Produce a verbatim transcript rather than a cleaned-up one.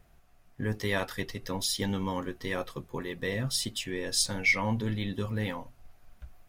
Le théâtre était anciennement le théâtre Paul Hébert, situé à Saint-Jean-de-l'Île-d'Orléans.